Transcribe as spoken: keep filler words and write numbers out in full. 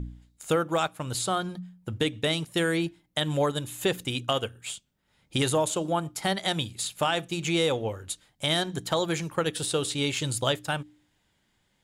Third Rock from the Sun, The Big Bang Theory, and more than fifty others. He has also won ten Emmys, five D G A Awards, and the Television Critics Association's Lifetime